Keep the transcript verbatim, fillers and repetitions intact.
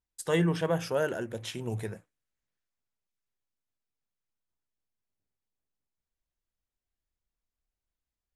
ستايله شبه شويه الباتشينو كده.